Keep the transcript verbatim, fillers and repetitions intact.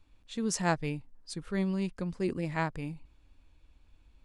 She was happy, supremely, completely happy.